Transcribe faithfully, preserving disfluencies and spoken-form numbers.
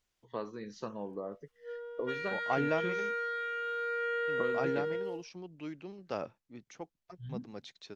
fazla insan oldu artık. O yüzden O kültür Allame'nin öldü gibi. Allame'nin oluşumu duydum da e, çok Hı hı. bakmadım açıkçası.